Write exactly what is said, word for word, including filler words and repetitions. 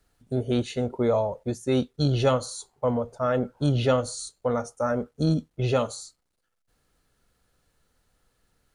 In Haitian Creole, you say igence one more time, igence one last time, igence.